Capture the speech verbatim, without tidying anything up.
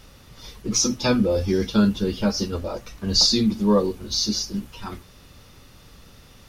In September he returned to Jasenovac and assumed the role of an assistant camp.